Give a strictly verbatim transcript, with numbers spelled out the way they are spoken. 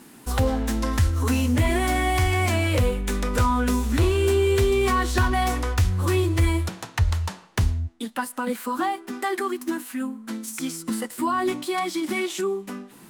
Ruiné dans l'oubli à jamais. Ruiné. Il passe par les forêts d'algorithmes flous. Six ou sept fois les pièges il les joue.